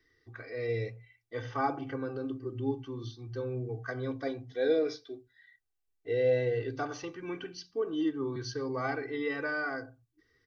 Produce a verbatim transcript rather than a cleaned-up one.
é, é fábrica mandando produtos, então o caminhão está em trânsito. É, eu estava sempre muito disponível e o celular ele era